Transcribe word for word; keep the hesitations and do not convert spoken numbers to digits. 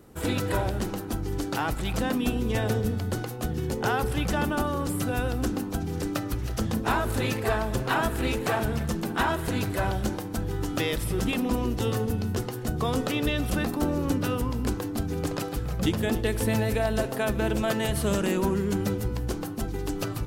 África, África minha, África nossa. África, África, África, berço de mundo, continente fecundo. Dikantek Sénégal ak Cap-Vert ma ne sorewul.